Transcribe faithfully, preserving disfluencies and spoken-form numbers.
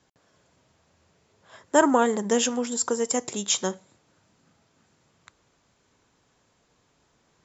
нормально даже можно сказать отлично